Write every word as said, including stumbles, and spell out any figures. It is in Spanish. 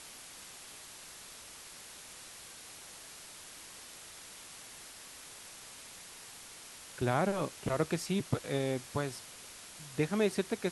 Claro, claro que sí. pu- eh, pues déjame decirte que